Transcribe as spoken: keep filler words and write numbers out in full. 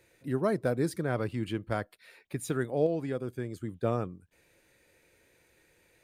You're right. That is going to have a huge impact considering all the other things we've done.